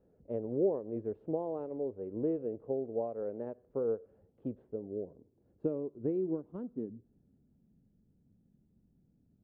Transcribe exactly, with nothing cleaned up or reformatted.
and warm. These are small animals. They live in cold water, and that fur keeps them warm. So they were hunted